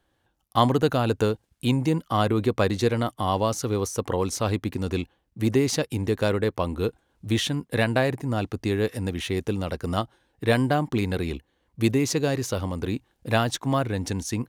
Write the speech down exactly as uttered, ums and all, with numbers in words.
അമൃതകാലത്ത് Indian ആരോഗ്യ പരിചരണ ആവാസവ്യവസ്ഥ പ്രോത്സാഹിപ്പിക്കുന്നതിൽ വിദേശ ഇന്ത്യക്കാരുടെ പങ്ക് വിഷൻ രണ്ടായിരത്തി നാല്പത്തിയേഴ് എന്ന വിഷയത്തിൽ നടക്കുന്ന രണ്ടാം പ്ലീനറിയിൽ വിദേശകാര്യ സഹമന്ത്രി രാജ്കുമാർ രഞ്ജൻ സിങ്